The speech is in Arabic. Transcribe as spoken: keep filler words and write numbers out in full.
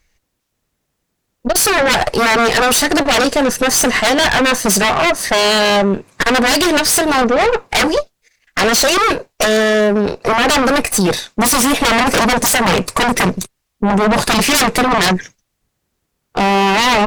بص هو يعني انا مش هكدب عليك، انا في نفس الحاله، انا في زراعه، فانا بواجه نفس الموضوع قوي. علشان آم، المواد عندنا كتير. بص يا سيدي، احنا عندنا تقريبا تسع مواد كل ترم، مختلفين عن الترم اللي قبله. اه